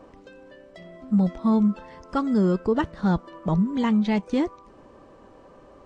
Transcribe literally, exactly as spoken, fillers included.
Một hôm, con ngựa của Bách Hợp bỗng lăn ra chết.